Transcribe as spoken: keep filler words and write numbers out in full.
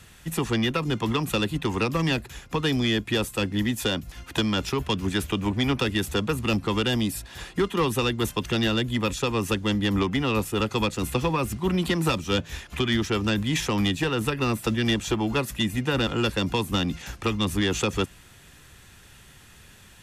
Niedawny pogromca Lechitów Radomiak podejmuje Piasta Gliwice. W tym meczu po dwudziestu dwóch minutach jest bezbramkowy remis. Jutro zaległe spotkania Legii Warszawa z Zagłębiem Lubin oraz Rakowa Częstochowa z Górnikiem Zabrze, który już w najbliższą niedzielę zagra na stadionie przybułgarskiej z liderem Lechem Poznań, prognozuje szef